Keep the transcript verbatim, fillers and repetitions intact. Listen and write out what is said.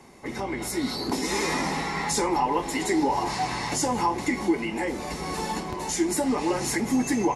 維他命 C， 雙效粒子精華，雙效激活年輕，全新能量醒膚精華。